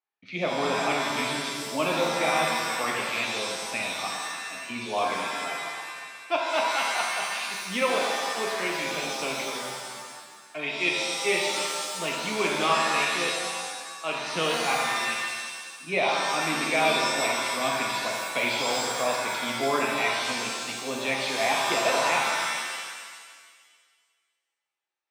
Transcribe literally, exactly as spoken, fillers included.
If you have more than one hundred users, one of those guys is breaking Angela's sandbox, and he's logging in right now. You know what? What's crazy is that it's so true. I mean, it's, it's like you would not think it until it happens. Yeah, I mean, the guy that's like drunk and just like face rolls across the keyboard and accidentally S Q L injects your app. Yeah, that'll happen.